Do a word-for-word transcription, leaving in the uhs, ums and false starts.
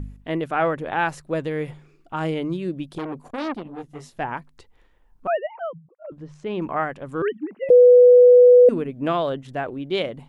And if I were to ask whether I and you became acquainted with this fact by the same art of you would acknowledge that we did.